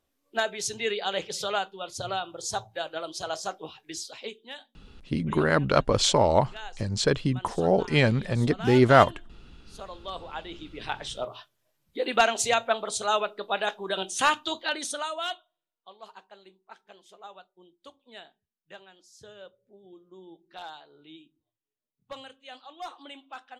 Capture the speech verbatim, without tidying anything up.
Nabi sendiri alaihi salatu wassalam bersabda dalam salah satu hadis sahihnya. He grabbed up a saw and said he'd crawl in and get Dave out. Jadi barang siapa yang berselawat kepadaku dengan satu kali selawat, Allah akan limpahkan selawat untuknya dengan sepuluh kali. Pengertian Allah melimpahkan